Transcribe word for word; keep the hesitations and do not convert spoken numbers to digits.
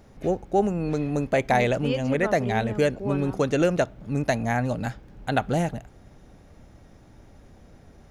กูกูมึงมึงมึงไปไกลแล้วมึงยังไม่ได้แต่งงานเลยเพื่อนมึงมึงควรจะเริ่มจากมึงแต่งงานก่อนนะอันดับแรกเนี่ย